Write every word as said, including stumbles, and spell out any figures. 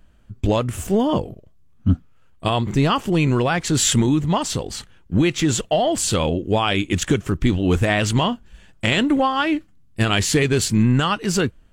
blood flow. Hmm. Um, theophylline relaxes smooth muscles, which is also why it's good for people with asthma, and why, and I say this not as a